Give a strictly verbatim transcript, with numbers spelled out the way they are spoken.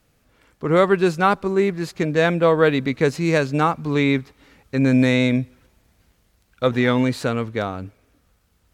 But whoever does not believe is condemned already, because he has not believed in the name of the only Son of God.